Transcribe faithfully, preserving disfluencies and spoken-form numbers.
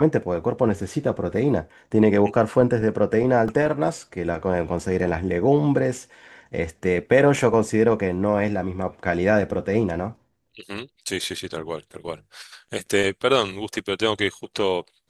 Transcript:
Porque el cuerpo necesita proteína. Tiene que buscar fuentes de proteína alternas que la pueden conseguir en las legumbres. Este, pero yo considero que no es la misma calidad de proteína, ¿no? Ujú. Sí, sí, sí, tal cual, tal cual. Este, perdón, Gusti, pero tengo que justo